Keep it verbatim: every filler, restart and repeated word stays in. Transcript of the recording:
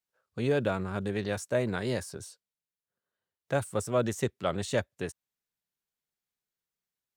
och judarna hade velat steina Jesus. Derfor var disiplene skeptiske.